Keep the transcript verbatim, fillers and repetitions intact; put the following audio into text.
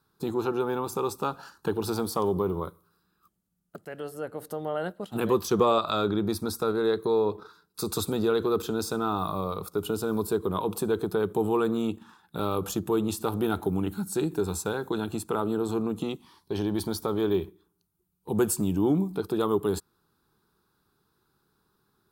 vznikl úřad jenom starosta, tak prostě jsem psal obě dvoje. A to je dost jako v tom ale nepořádek. Nebo třeba, kdyby jsme stavili jako, co, co jsme dělali jako ta přenesená, v té přenesené moci jako na obci, tak je to je povolení uh, připojení stavby na komunikaci, to je zase jako nějaký správní rozhodnutí, takže kdyby jsme stavili obecní dům, tak to děláme úplně